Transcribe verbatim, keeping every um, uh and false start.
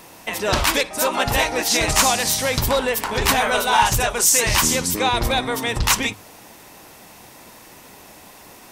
The victim of negligence, caught a straight bullet, been paralyzed ever since. Gives God reverence, speak